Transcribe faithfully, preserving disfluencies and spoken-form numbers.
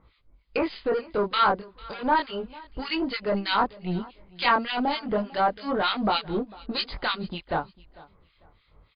ਇਸ ਫਿਲਮ ਤੋਂ ਬਾਅਦ ਉਹਨਾਂ ਨੇ ਪੁਰੀ ਜਗਨਨਾਥ ਦੀ ਕੈਮਰਾਮੈਨ ਗੰਗਾ ਤੋਂ ਰਾਮਬਾਬੂ ਵਿੱਚ ਕੰਮ ਕੀਤਾ।